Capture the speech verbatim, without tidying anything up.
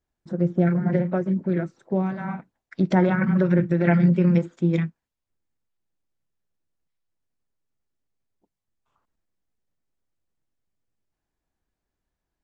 Penso che sia una delle cose in cui la scuola italiana dovrebbe veramente investire.